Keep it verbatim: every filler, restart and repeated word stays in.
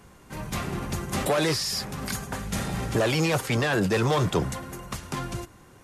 ¿Cuál es la línea final del monto?